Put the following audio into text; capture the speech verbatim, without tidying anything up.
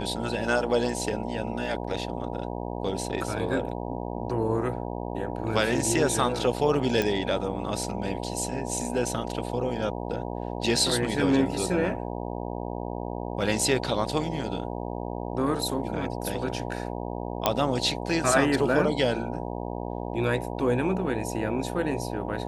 diyorsunuz. Ener Valencia'nın yanına yaklaşamadı gol sayısı Kanka olarak. doğru. Yapılır şey Valencia değil ya. santrafor bile değil adamın asıl mevkisi. Siz de santrafor oynattı. Jesus muydu Valencia'nın hocanız o mevkisi dönem? ne? Valencia kanat oynuyordu Doğru, sol kanat. Sol United'dayken. açık. Adam açıkta Hayır santrafora lan. geldi. United'da oynamadı Valencia. Yanlış Valencia o. Başka